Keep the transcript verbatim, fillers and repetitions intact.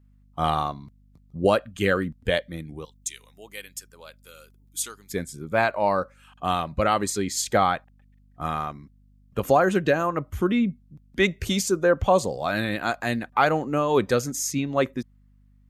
um, what Gary Bettman will do. And we'll get into the, what the circumstances of that are. Um, but obviously, Scott, um, the Flyers are down a pretty big piece of their puzzle. And, and I don't know. It doesn't seem like this